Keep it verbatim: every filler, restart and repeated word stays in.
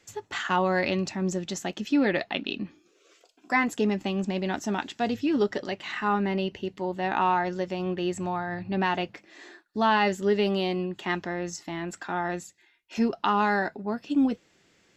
the power in terms of just like, if you were to, I mean, grand scheme of things, maybe not so much, but if you look at like how many people there are living these more nomadic lives, living in campers, vans, cars, who are working with